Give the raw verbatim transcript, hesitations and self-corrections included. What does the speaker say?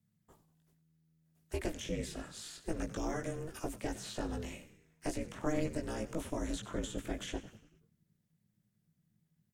Think of Jesus in the Garden of Gethsemane as he prayed the night before his crucifixion.